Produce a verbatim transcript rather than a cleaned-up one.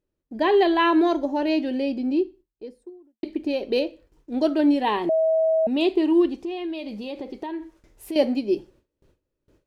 galle laamorgo horejo leydi ndi e suudu députéɓe goddonirani meteruji temere jeetati tan serdiɗi